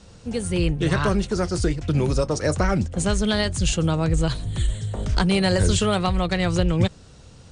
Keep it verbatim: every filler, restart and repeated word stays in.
gesehen. Ich ja. habe doch nicht gesagt, dass du, ich habe nur gesagt, aus erster Hand. Das hast du in der letzten Stunde aber gesagt. Ach nee, in der letzten also. Stunde waren wir noch gar nicht auf Sendung. Ne?